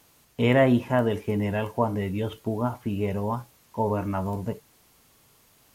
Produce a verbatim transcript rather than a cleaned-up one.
Era hija del general Juan de Dios Puga Figueroa, gobernador de